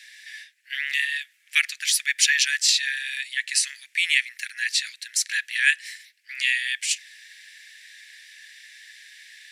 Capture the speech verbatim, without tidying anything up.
Warto też sobie przejrzeć, jakie są opinie w internecie o tym sklepie.